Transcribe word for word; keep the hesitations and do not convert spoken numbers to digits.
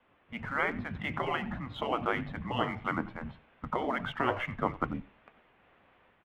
He created Egoli Consolidated Mines Limited, a gold extraction company.